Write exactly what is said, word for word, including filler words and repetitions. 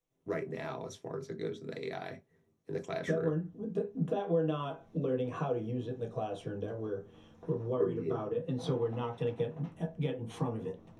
right now as far as it goes with A I in the classroom. That we're, that we're not learning how to use it in the classroom, that we're we're worried yeah. about it, and so we're not going to get get in front of it.